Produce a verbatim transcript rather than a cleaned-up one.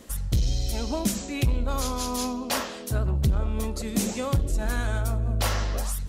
It won't be long till I'm coming to your town.